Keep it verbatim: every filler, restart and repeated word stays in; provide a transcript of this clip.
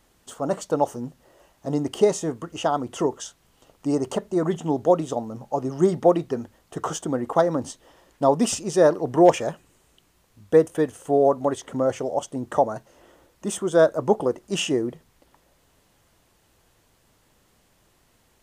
for next to nothing, and in the case of British Army trucks, they either kept the original bodies on them or they rebodied them to customer requirements. Now this is a little brochure, Bedford, Ford, Morris Commercial, Austin, comma. This was a, a booklet issued